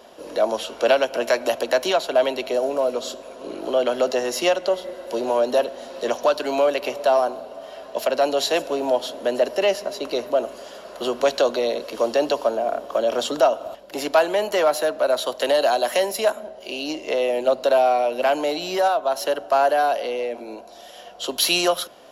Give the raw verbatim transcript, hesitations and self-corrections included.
digamos, superar la expectativa, solamente quedó uno de los, uno de los lotes desiertos. Pudimos vender, de los cuatro inmuebles que estaban ofertándose, pudimos vender tres, así que, bueno, por supuesto que, que contentos con, la, con el resultado. Principalmente va a ser para sostener a la agencia y eh, en otra gran medida va a ser para eh, subsidios.